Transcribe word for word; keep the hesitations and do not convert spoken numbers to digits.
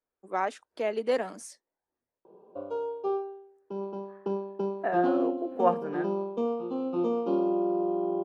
O Vasco quer a liderança. É, eu concordo, né.